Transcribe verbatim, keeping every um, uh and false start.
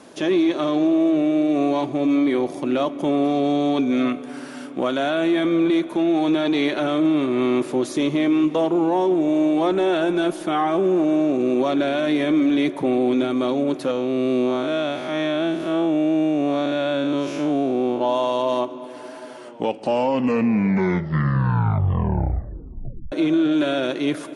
شيئا وهم يخلقون ولا يملكون لأنفسهم ضرا ولا نفعا ولا يملكون موتا ولا حياة ولا نشورا وقال النبي إلا إفكا